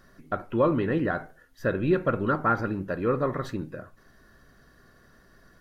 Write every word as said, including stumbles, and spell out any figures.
Actualment aïllat, servia per donar pas a l'interior del recinte.